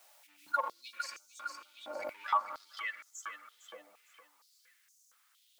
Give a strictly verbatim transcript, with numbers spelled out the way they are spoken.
a couple weeks, weeks, weeks, like around the